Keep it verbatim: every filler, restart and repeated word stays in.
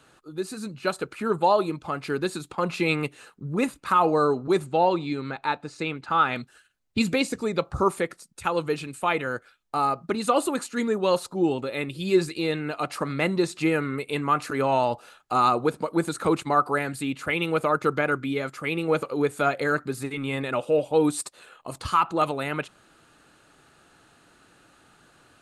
this isn't just a pure volume puncher. This is punching with power, with volume at the same time. He's basically the perfect television fighter, uh, but he's also extremely well schooled, and he is in a tremendous gym in Montreal uh, with with his coach Mark Ramsey, training with Artur Beterbiev, training with with uh, Eric Bazinian, and a whole host of top level amateurs.